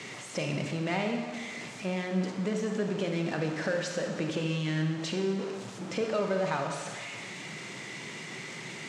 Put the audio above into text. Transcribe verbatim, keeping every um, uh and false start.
Stain if you may. And this is the beginning of a curse that began to take over the house.